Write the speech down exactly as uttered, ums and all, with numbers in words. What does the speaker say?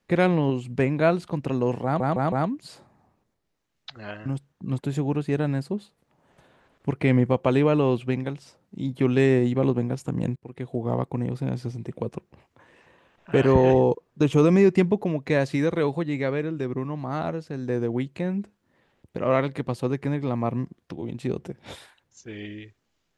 que eran los Bengals contra los Ram- Ram- Rams. Ah, No, no estoy seguro si eran esos. Porque mi papá le iba a los Bengals y yo le iba a los Bengals también porque jugaba con ellos en el sesenta y cuatro. ah, Pero de show de medio tiempo como que así de reojo llegué a ver el de Bruno Mars, el de The Weeknd. Pero ahora el que pasó de Kendrick Lamar mm, estuvo bien chidote. sí.